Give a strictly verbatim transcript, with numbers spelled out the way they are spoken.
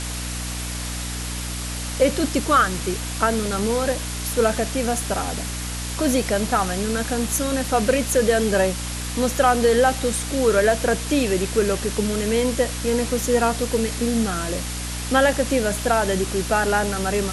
E tutti quanti hanno un amore sulla cattiva strada. Così cantava in una canzone Fabrizio De André, mostrando il lato oscuro e l'attrattivo di quello che comunemente viene considerato come il male. Ma la cattiva strada di cui parla Anna Maria